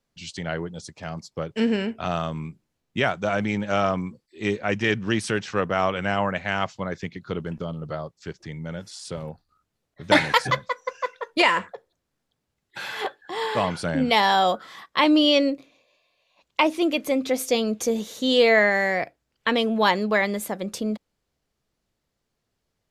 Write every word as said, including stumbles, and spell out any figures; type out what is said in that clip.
interesting eyewitness accounts. But mm-hmm. um, yeah, the, I mean, um, it, I did research for about an hour and a half when I think it could have been done in about fifteen minutes. So if that makes sense. Yeah. That's all I'm saying. No, I mean, I think it's interesting to hear. I mean, one, we're in the seventeen